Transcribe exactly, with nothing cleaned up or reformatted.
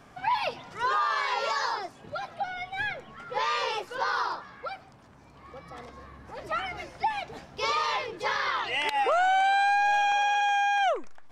Three! Royals! What's going on? Baseball! What? What time is it? What time is it? Game time! Yeah! Woo!